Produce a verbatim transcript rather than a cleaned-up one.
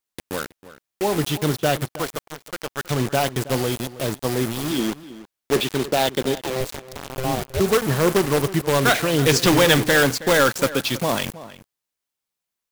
word. Or when she comes back, of course, the whole trick of her coming back as the lady, as the Lady Eve, when she comes back and it goes, uh, Hubert and Herbert and all the people on the train. It's to win him fair and square, except that she's lying.